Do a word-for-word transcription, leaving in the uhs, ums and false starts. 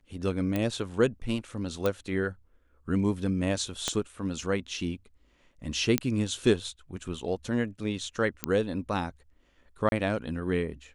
He dug a mass of red paint from his left ear, removed a mass of soot from his right cheek, and shaking his fist, which was alternately striped red and black, cried out in a rage,